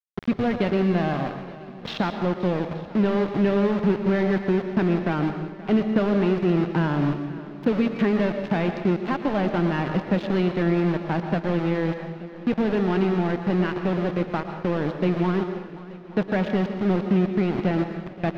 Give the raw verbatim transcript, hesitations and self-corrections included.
people are getting the shop local, know, know who, where your food's coming from, and it's so amazing. Um, so we've kind of tried to capitalize on that, especially during the past several years. People have been wanting more to not go to the big box stores. They want the freshest, most nutrient-dense